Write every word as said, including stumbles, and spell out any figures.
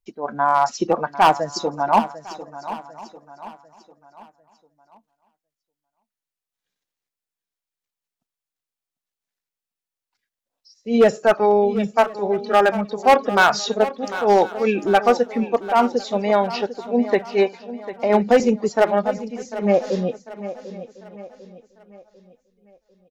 si torna, si torna a casa, insomma, no? Sì, è stato un impatto culturale molto forte, ma soprattutto quel- la cosa più importante, secondo me, a un certo punto è che è un paese in cui servono tantissime ene-